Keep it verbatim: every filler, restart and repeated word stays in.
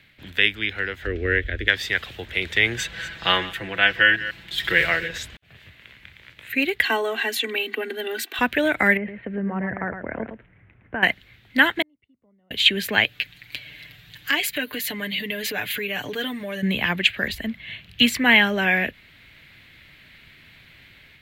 vaguely heard of her work. I think I've seen a couple paintings. Um, from what I've heard, she's a great artist. Frida Kahlo has remained one of the most popular artists of the modern art world, but not many people know what she was like. I spoke with someone who knows about Frida a little more than the average person, Ismael Lara.